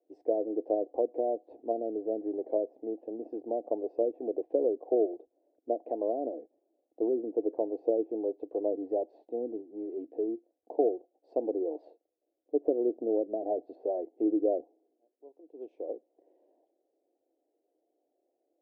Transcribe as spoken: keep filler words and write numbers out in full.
the Scars and Guitars podcast. My name is Andrew Mackay-Smith, and this is my conversation with a fellow called Matt Camerano. The reason for the conversation was to promote his outstanding new E P called Somebody Else. Let's have a listen to what Matt has to say. Here we go. Welcome to the show.